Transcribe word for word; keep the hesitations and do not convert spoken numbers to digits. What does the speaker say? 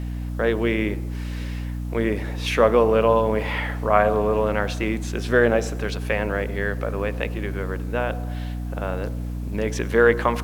right? We we struggle a little and we writhe a little in our seats. It's very nice that there's a fan right here, by the way. Thank you to whoever did that. Uh, that makes it very comfortable.